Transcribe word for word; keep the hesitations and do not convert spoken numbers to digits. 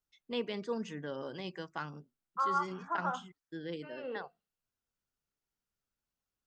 那边种植的那个方，就是方哦，式之类的那种。